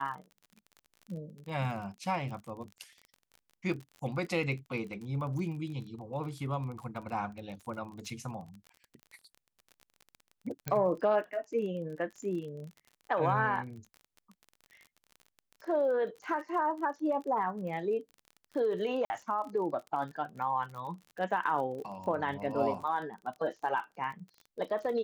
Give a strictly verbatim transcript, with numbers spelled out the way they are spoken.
ใช่อืมอ่าใช่ครับแบบว่าคือผมไปเจอเด็กเปรตอย่างนี้มาวิ่งวิ่งอย่างนี้ผมว่าไม่คิดว่ามันเป็นคนธรรมดาเหมือนกันเลยควรเอามันไปเช็คสมองโอ้ก็ก็จริงก็จริงแต่เว่าออคือถ้าถ้าถ้าเทียบแล้วเนี้ยลี่คือลี่อะชอบดูแบบตอนก่อนนอนเนาะก็จะเอาอ๋อโคนันกับโดเรมอนอะมาเปิดสลับกันแล้วก็จะมี